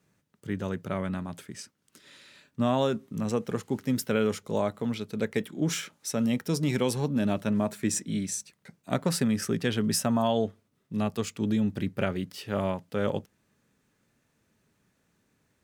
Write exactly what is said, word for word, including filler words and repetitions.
pridali práve na Matfis. No ale nazad trošku k tým stredoškolákom, že teda keď už sa niekto z nich rozhodne na ten Matfis ísť, ako si myslíte, že by sa mal na to štúdium pripraviť? To je od